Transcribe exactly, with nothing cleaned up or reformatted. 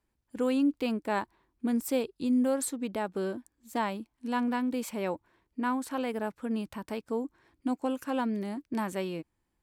रयिं टेंकआ मोनसे इनड'र सुबिदाबो जाय लांदां दैसायाव नाव सालायग्राफोरनि थाथायखौ नकल खालामनो नाजायो।